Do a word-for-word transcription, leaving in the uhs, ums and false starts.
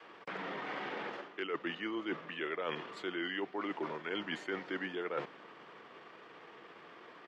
El apellido de Villagrán se le dio por el coronel Vicente Villagrán.